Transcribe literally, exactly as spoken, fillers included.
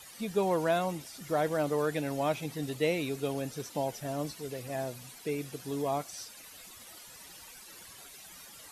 If you go around, drive around Oregon and Washington today, you'll go into small towns where they have Babe the Blue Ox